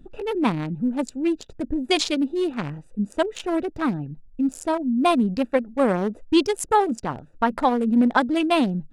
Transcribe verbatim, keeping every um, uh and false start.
How can a man who has reached the position he has in so short a time, in so many different worlds, be disposed of by calling him an ugly name?